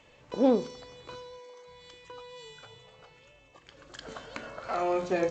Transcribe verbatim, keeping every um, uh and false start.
I want to say